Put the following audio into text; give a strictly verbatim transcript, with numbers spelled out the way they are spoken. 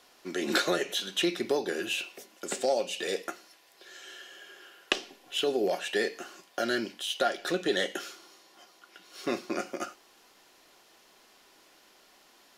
being clipped. The cheeky buggers have forged it, silver washed it, and then started clipping it.